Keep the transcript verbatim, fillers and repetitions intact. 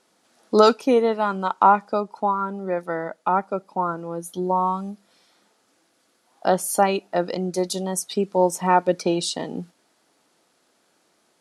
Located on the Occoquan River, Occoquan was long a site of indigenous peoples' habitation.